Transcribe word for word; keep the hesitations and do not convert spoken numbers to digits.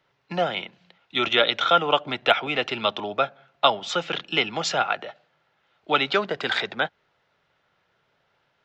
تسعة. يرجى إدخال رقم التحويلة المطلوبة أو صفر للمساعدة. ولجودة الخدمة